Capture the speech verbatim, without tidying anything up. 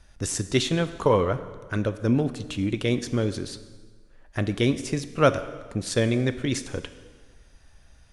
the sedition of Korah and of the multitude against Moses, and against his brother concerning the priesthood.